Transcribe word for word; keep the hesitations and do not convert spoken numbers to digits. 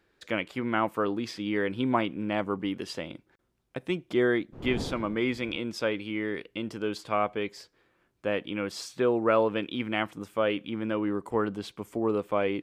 It's going to keep him out for at least a year, and he might never be the same. I think Garrett gives some amazing insight here into those topics that, you know, is still relevant even after the fight, even though we recorded this before the fight.